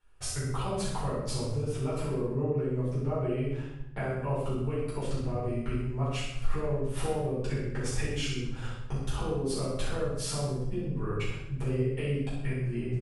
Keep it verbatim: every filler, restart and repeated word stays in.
As a consequence of this lateral rolling of the body and of the weight of the body being much thrown forward in gestation, the toes are turned somewhat inward. They aid in the